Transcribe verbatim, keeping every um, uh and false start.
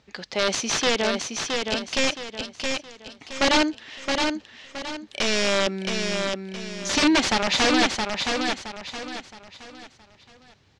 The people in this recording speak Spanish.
que ustedes hicieron, hicieron en que, en que fueron, fueron, fueron eh, eh, sin desarrollar, sin desarrollar, desarrollar, desarrollar, desarrollar.